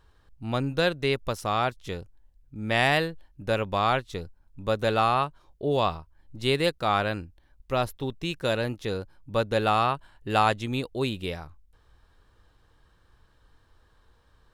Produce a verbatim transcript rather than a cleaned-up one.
मंदर दे पसार च मैह्‌ल दरबार च बदलाऽ होआ जेह्‌दे कारण प्रस्तुतीकरण च बदलाऽ लाजमी होई गेआ।